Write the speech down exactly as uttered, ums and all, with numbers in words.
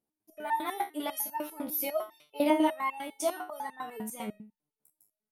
Plana i la seva funció era de garatge o de magatzem.